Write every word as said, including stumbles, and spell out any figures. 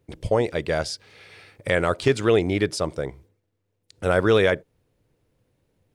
point, I guess. And our kids really needed something. And I really, I